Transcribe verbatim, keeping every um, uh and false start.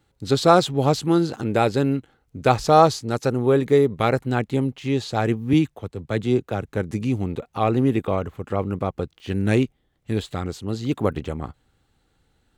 زٕساس وُہ ہَس منٛز انٛدازن دہَ ساس نژن وٲلۍ گٔیہِ بھارت ناٹیم چہِ سارِوٕے کھۄتہٕ بجہِ کارکردٕگی ہُنٛد عالمی رِکارڈ پھٕٹراونہٕ باپتھ چِننے، ہِنٛدوستانس منٛز اِکہٕ وٹہٕ جمع۔